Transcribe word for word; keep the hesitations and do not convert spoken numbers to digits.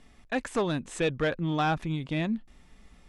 "Excellent," said Breton, laughing again.